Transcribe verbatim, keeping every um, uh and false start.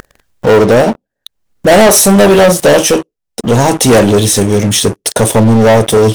orada. Ben aslında biraz daha çok rahat yerleri seviyorum. İşte kafamın rahat